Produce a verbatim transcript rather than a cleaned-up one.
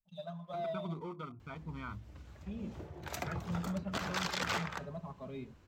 يا لهوي ممكن تاخد بقى. الاوردر بتاعتهم يعني. اكيد. عارف ان هم مثلا عندهم خدمات عقاريه.